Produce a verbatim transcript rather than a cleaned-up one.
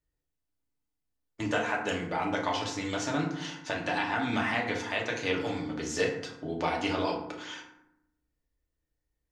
انت لحد ما يبقى عندك عشر سنين مثلا، فانت اهم حاجه في حياتك هي الام بالذات وبعديها الاب.